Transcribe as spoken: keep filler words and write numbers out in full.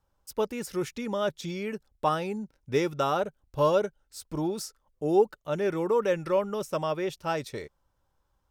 વનસ્પતિ સૃષ્ટિમાં ચીડ, પાઇન, દેવદાર, ફર, spruce, okay અને રોડોડેન્ડ્રોનનો સમાવેશ થાય છે.